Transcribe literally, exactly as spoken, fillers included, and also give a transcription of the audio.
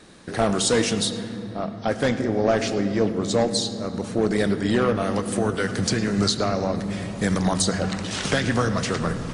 Conversations, uh, I think it will actually yield results uh, before the end of the year, and I look forward to continuing this dialogue in the months ahead. Thank you very much, everybody.